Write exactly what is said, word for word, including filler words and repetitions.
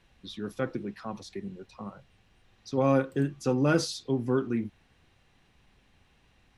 because you're effectively confiscating their time. So uh, it's a less overtly